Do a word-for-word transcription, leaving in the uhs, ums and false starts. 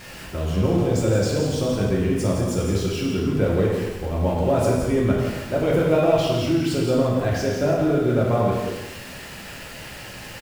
Dans une autre installation du Centre intégré de santé et de services sociaux de l'Outaouais, pour avoir droit à cette prime, la préfète Lamarche juge cette demande acceptable de la part de